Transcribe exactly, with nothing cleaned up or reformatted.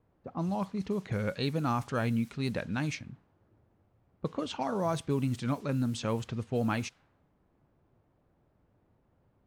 They're unlikely to occur even after a nuclear detonation, because high-rise buildings do not lend themselves to the formation